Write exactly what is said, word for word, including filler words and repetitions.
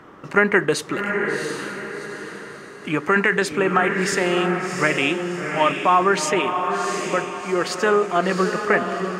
Printer display. Your printer display might be saying ready or power save, but you're still unable to print.